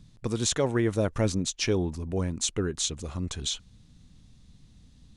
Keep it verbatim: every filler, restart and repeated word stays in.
but the discovery of their presence chilled the buoyant spirits of the hunters.